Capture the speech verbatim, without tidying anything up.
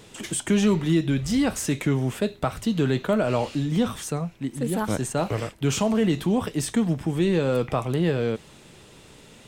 Ce que j'ai oublié de dire, c'est que vous faites partie de l'école, alors l'I R F S, hein, l'I R F S, c'est ça, c'est ça voilà. de Chambray-les-Tours. Est-ce que vous pouvez euh, parler euh,